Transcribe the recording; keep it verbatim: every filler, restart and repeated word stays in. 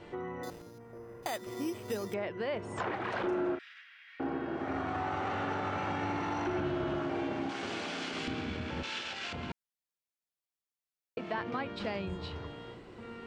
You still get this. That might change.